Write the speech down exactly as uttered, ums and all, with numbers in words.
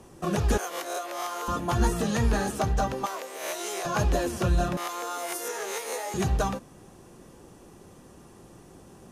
மனசுல என்ன சத்தமா அத சொல்ல யுத்தம்